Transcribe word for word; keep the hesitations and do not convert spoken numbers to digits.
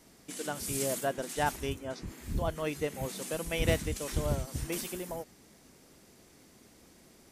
Dito lang si uh, Brother Jack Daniels to annoy them also. Pero may red dito. So uh, basically,